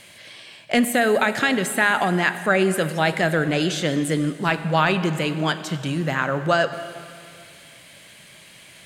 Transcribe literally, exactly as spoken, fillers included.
And so I kind of sat on that phrase of like other nations and like, why did they want to do that? Or what